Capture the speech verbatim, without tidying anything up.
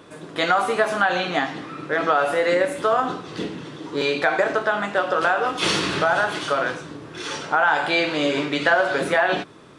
Que no sigas una línea. Por ejemplo, hacer esto y cambiar totalmente a otro lado, paras y corres. Ahora aquí mi invitado especial.